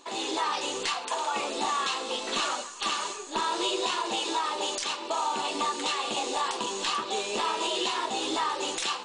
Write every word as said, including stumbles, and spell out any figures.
Lollipop boy, lollipop, pop. Lolly, lolly, lollipop boy, I'm not a lollipop. Lolly, lolly, lollipop.